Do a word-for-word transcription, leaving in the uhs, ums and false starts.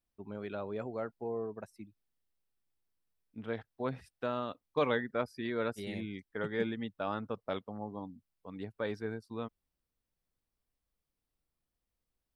Yo me voy, la voy a jugar por Brasil. Respuesta correcta, sí, Bien. Brasil. Creo que limitaba en total como con, con diez países de Sudamérica.